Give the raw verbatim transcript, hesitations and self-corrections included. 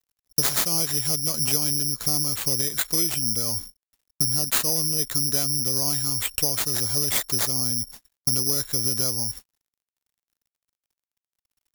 The Society had not joined in the clamour for the Exclusion Bill, and had solemnly condemned the Rye House plot as a hellish design and a work of the devil.